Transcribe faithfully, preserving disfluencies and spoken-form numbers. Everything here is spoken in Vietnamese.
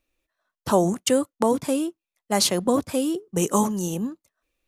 Thủ trước bố thí là sự bố thí bị ô nhiễm,